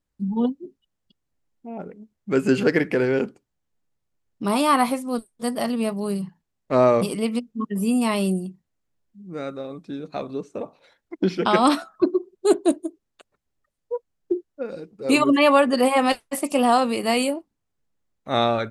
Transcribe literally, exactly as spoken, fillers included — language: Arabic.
بس مش فاكر الكلمات. ما هي على حسب وداد قلبي يا ابويا، اه. يقلب لك موازين يا عيني. لا ده انت حافظة الصراحة. مش فاكر. اه. آه، في طب بس. اغنيه برضو اللي هي ماسك الهوا بايديا. اه